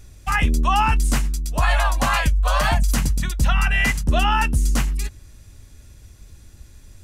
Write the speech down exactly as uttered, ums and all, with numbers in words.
White butts! White on white butts! Teutonic butts!